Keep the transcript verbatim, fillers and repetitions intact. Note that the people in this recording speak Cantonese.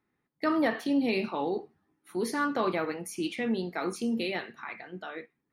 今日天氣好，斧山道游泳池出面九千幾人排緊隊